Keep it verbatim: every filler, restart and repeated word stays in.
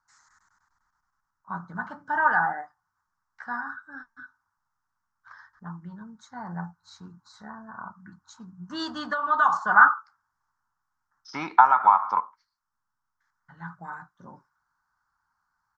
Oddio, ma che parola è? Ca... La B non c'è, la C c'è, la B C. D di Domodossola? Sì, alla quattro. Alla quattro.